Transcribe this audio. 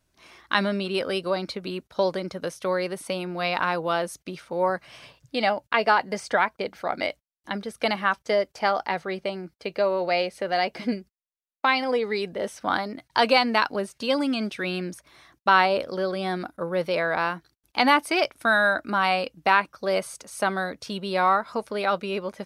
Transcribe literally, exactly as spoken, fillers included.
I'm immediately going to be pulled into the story the same way I was before, you know, I got distracted from it. I'm just going to have to tell everything to go away so that I can finally read this one. Again, that was Dealing in Dreams by Lilium Rivera. And that's it for my backlist summer T B R. Hopefully I'll be able to